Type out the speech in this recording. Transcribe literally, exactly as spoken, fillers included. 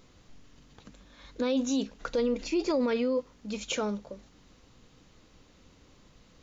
найди, кто-нибудь видел мою девчонку?